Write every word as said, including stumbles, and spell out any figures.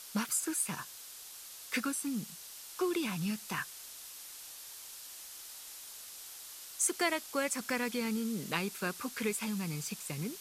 맙소사, 그것은 꿀이 아니었다. 숟가락과 젓가락이 아닌 나이프와 포크를 사용하는 식사는